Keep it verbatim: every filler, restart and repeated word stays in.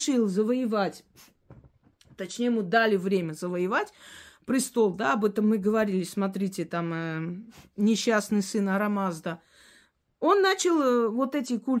решил завоевать, точнее, ему дали время завоевать престол, да, об этом мы говорили, смотрите, там э, несчастный сын Арамазда. Он начал э, вот эти культы